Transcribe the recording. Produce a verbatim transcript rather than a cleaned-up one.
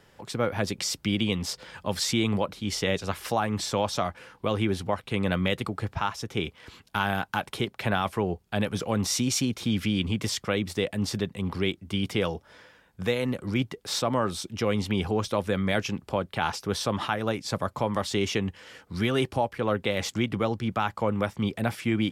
talks about his experience of seeing what he says as a flying saucer while he was working in a medical capacity uh, at Cape Canaveral, and it was on C C T V, and he describes the incident in great detail. Then Reid Summers joins me, host of the Emergent podcast, with some highlights of our conversation. Really popular guest. Reid will be back on with me in a few weeks.